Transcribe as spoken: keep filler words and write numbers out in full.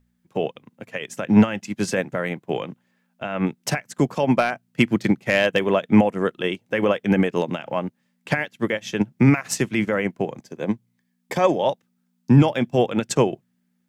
important. Okay, it's like ninety percent very important. Um, tactical combat, people didn't care. They were like moderately. They were like in the middle on that one. Character progression, massively very important to them. Co-op, not important at all.